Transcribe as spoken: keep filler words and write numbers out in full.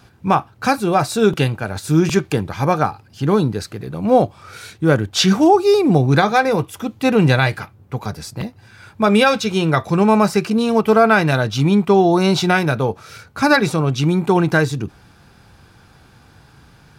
まあ数は数件から数十件と幅が広いんですけれども、いわゆる地方議員も裏金を作ってるんじゃないかとかですね、まあ、宮内議員がこのまま責任を取らないなら自民党を応援しないなど、かなりその自民党に対する